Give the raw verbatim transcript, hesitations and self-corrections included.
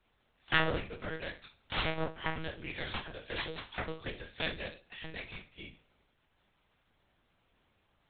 I like the verdict. Several prominent leaders and officials publicly defended Henneke.